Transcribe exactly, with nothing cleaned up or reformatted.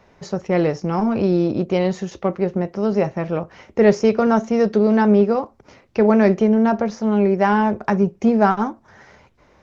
sociales, ¿no? Y, y tienen sus propios métodos de hacerlo. Pero sí he conocido, tuve un amigo que, bueno, él tiene una personalidad adictiva